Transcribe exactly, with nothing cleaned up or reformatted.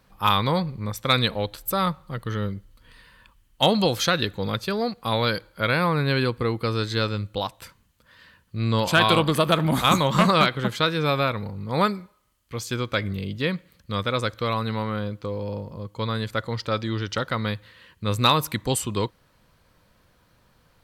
Áno, na strane otca, akože on bol všade konateľom, ale reálne nevedel preukázať žiaden plat. No všade a... to robil zadarmo. Áno, akože všade zadarmo. No len proste to tak nejde. No a teraz aktuálne máme to konanie v takom štádiu, že čakáme na znalecký posudok.